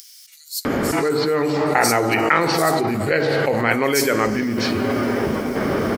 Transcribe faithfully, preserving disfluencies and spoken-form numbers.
questions and I will answer to the best of my knowledge and ability.